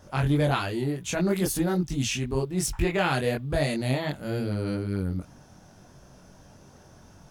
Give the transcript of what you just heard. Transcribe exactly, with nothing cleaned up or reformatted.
arriverai, ci hanno chiesto in anticipo di spiegare bene eh,